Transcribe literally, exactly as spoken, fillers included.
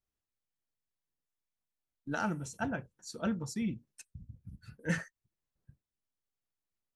لا انا بسألك سؤال بسيط.